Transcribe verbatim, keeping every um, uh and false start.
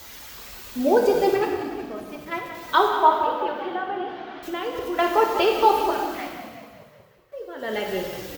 ମୁଁ ଯେତେବେଳେ ଏଠି ବସିଥାଏ ଆଉ କଫି ପିଉଥିଲା ବେଳେ ଲାଇଟ୍ ଗୁଡ଼ାକ ଟେକ୍ ଅଫ୍ କରୁଥାଏ ଭଲ ଲାଗେ।